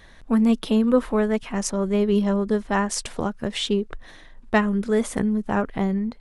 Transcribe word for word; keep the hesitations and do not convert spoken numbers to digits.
When they came before the castle, they beheld a vast flock of sheep, boundless and without end,